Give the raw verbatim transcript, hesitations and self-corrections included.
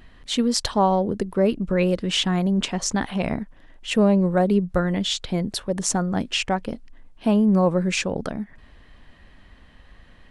She was tall, with a great braid of shining chestnut hair, showing ruddy burnished tints where the sunlight struck it, hanging over her shoulder.